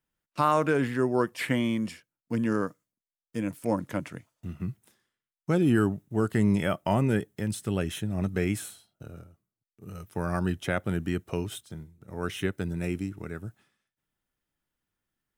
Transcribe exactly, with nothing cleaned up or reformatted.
How does your work change when you're in a foreign country? Mm-hmm. Whether you're working on the installation on a base, uh, uh, for an Army chaplain, it'd be a post and or a ship in the Navy, whatever.